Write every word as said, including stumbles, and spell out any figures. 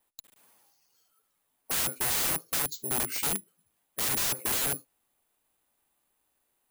I've learned it's from the sheep, and I've learned